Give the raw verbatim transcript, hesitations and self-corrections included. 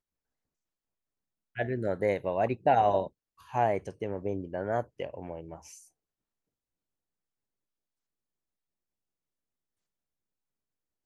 あるので、まあ、割り勘を、はい、とても便利だなって思います。